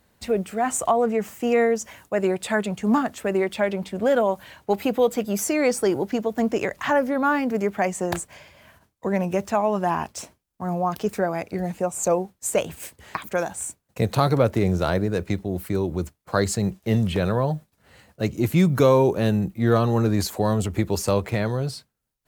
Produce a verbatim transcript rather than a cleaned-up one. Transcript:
to address all of your fears, whether you're charging too much, whether you're charging too little. Will people take you seriously? Will people think that you're out of your mind with your prices? We're going to get to all of that. We're going to walk you through it. You're going to feel so safe after this. Can you talk about the anxiety that people feel with pricing in general? Like if you go and you're on one of these forums where people sell cameras,